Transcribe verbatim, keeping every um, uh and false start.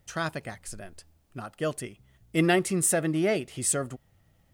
traffic accident, not guilty. In nineteen seventy-eight, he served